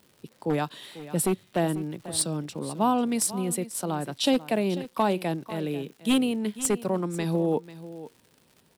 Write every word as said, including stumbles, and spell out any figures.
Ja, ja sitten kun se on sulla valmis, niin sit sä laitat shakeriin kaiken, eli ginin, sitruunanmehu,